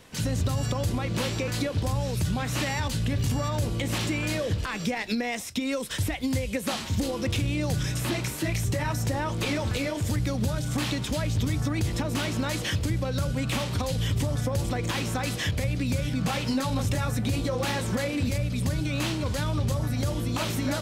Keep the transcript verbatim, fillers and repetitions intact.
Since those stones might break your bones, my style get thrown and still I got mad skills, setting niggas up for the kill. Six six style style ill ill, freaking once, freaking twice, three three times nice nice, three below we coco, froze froze like ice ice, baby baby biting on my styles to get your ass radiates, ringing around the rosy, rosy, upsy up.